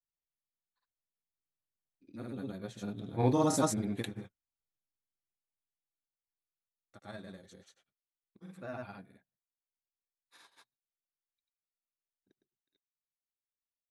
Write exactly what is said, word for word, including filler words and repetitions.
لا لا يا باشا، الموضوع اسهل من كده. تعالى لا يا باشا، لا حاجه.